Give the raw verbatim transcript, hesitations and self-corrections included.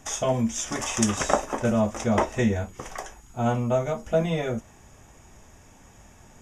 some switches that I've got here, and I've got plenty of